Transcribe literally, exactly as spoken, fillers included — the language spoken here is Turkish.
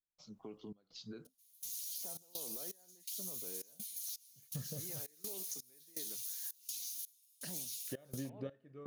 kurtulmak için dedim. Sen de vallahi yerleştin odaya ya. İyi hayırlı olsun ne diyelim. Ya biz belki de